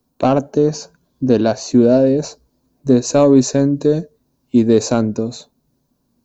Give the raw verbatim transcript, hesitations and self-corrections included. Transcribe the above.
partes de las ciudades de São Vicente y de Santos.